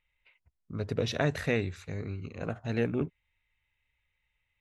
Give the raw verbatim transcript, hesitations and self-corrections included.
ما تبقاش قاعد خايف. يعني انا حاليا